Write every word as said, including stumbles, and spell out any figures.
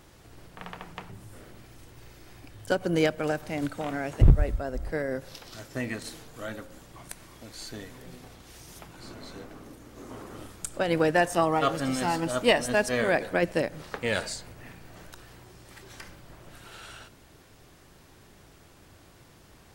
It's up in the upper left-hand corner, I think, right by the curve. I think it's right up, let's see. This is it. Well, anyway, that's all right, Mister Simons. Yes, that's there. Correct, right there. Yes.